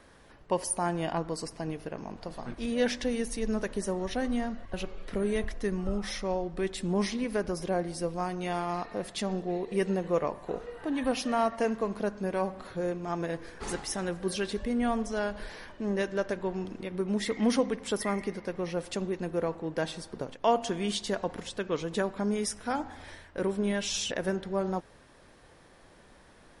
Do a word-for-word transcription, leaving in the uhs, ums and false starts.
powstanie albo zostanie wyremontowane. I jeszcze jest jedno takie założenie, że projekty muszą być możliwe do zrealizowania w ciągu jednego roku, ponieważ na ten konkretny rok mamy zapisane w budżecie pieniądze, dlatego jakby musi, muszą być przesłanki do tego, że w ciągu jednego roku da się zbudować. Oczywiście oprócz tego, że działka miejska, również ewentualna